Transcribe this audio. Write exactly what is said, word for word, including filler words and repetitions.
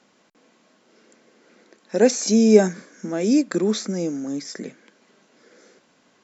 россия мои грустные мысли